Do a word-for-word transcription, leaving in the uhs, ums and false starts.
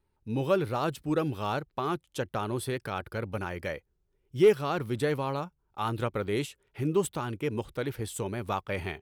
مغل راجپورم غار پانچ چٹانوں سے کاٹ کر بنائے گئے۔ یہ غار وجئے واڑہ، آندھرا پردیش، ہندوستان کے مختلف حصوں میں واقع ہیں۔